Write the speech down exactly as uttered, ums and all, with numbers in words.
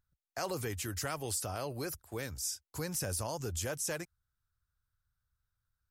Elevate your travel style with Quince. Quince has all the jet-setting